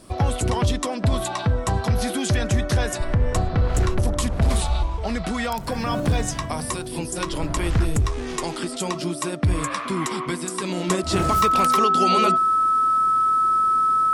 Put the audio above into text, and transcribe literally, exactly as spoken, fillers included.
Tu peux ranger ton douze, comme Zizou, je viens du treize. Faut que tu te pousses, on est bouillant comme la braise. A sept fond sept, je rentre pété. En Christian Giuseppe, tout baiser c'est mon métier. Le parc des Princes, Vélodrome, on a le